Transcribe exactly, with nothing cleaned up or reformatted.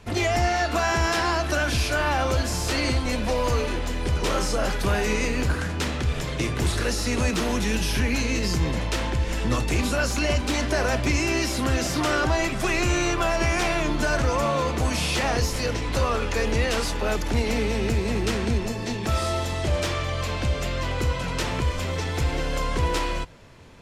Небо отражало синевой в глазах твоих. И пусть красивой будет жизнь, но ты взрослеть не торопись. Мы с мамой вымолим дорогу счастья, только не споткнись.